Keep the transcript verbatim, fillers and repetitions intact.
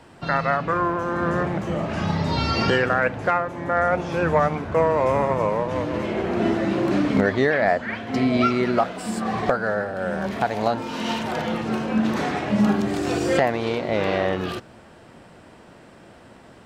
Karaboom, daylight come and we want go. We're here at Deluxe Burger having lunch. Sammy and